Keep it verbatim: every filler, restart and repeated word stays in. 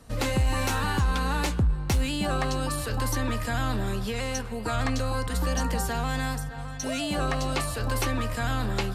Quedar tú y yo, sueltos en mi cama, yeah, jugando Twister entre sábanas. Tú y yo, sueltos en mi cama.